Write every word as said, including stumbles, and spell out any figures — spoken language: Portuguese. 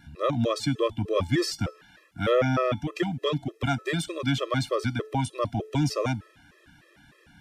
negócio do Boa Vista, é, porque o Banco Bradesco não deixa mais fazer depósito na poupança lá.